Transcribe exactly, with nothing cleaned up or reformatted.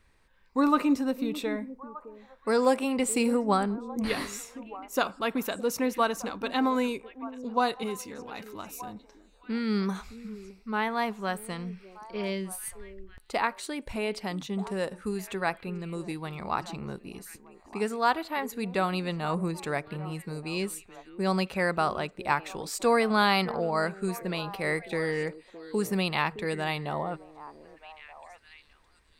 We're looking to the future. We're looking to see who won. Yes. So, like we said, listeners, let us know. But Emily, what is your life lesson? Hmm. My life lesson is to actually pay attention to who's directing the movie when you're watching movies. Because a lot of times we don't even know who's directing these movies. We only care about like the actual storyline or who's the main character, who's the main actor that I know of.